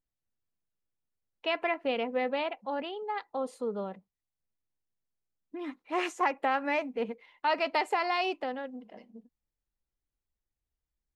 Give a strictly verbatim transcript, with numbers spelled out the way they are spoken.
¿Qué prefieres, beber orina o sudor? Exactamente. Aunque está saladito, ¿no?